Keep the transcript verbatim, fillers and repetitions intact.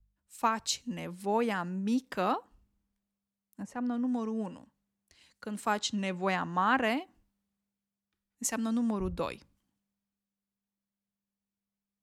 faci nevoia mică, înseamnă numărul unu. Când faci nevoia mare, înseamnă numărul doi.